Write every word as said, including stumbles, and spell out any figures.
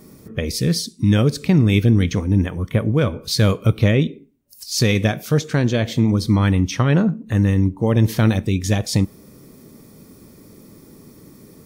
basis, nodes can leave and rejoin the network at will. So, okay, say that first transaction was mine in China, and then Gordon found it at the exact same